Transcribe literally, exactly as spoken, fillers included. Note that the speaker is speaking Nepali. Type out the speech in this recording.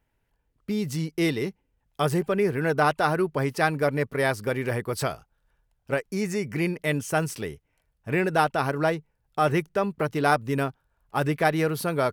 पिजिएले अझै पनि ऋणदाताहरू पहिचान गर्ने प्रयास गरिरहेको छ र इजी ग्रिन एन्ड सन्सले ऋणदाताहरूलाई अधिकतम प्रतिलाभ दिन अधिकारीहरूसँग